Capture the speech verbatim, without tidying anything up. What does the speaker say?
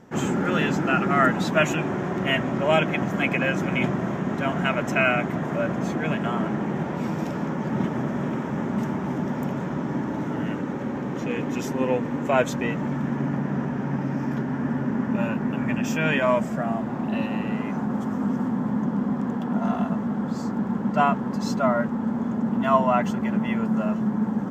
Which really isn't that hard, especially, and a lot of people think it is when you don't have a tack, but it's really not. So just a little five speed. But I'm going to show y'all from a uh, stop to start, and y'all will actually get a view of the